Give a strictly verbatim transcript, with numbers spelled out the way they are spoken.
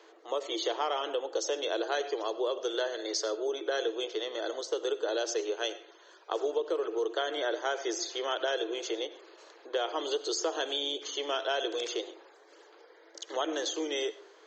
mafi shahara wanda muka sani al-Hakim Abu Abdullah an-Nisaburi dalibin shi ne mai al-Mustadrak ala Sahihain, Abubakar al-Burkani al-Hafiz shi ma dalibin shi ne, da Hamzatu Sahami shi ma dalibin shi ne. Wannan sune